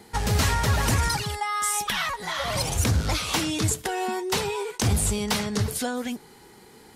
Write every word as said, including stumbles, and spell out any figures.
Spotlight. The heat is burning, dancing and I'm floating.